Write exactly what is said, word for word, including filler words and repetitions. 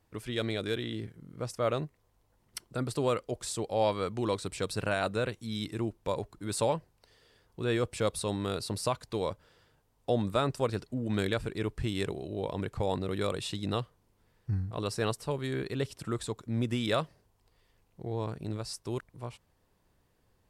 och fria medier i västvärlden. Den består också av bolagsuppköpsräder i Europa och U S A. Och det är ju uppköp som, som sagt då, omvänt varit helt omöjliga för europeer och amerikaner att göra i Kina. Mm. Allra senast har vi ju Electrolux och Midea. Och Investor, vars